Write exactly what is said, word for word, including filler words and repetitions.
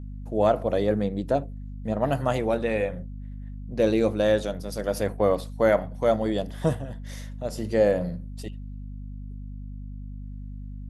jugar, por ahí él me invita. Mi hermano es más igual de, de League of Legends, esa clase de juegos. Juega, juega muy bien. Así que sí.